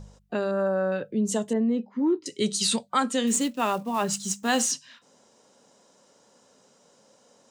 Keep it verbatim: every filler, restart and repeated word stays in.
euh, une certaine écoute et qui sont intéressés par rapport à ce qui se passe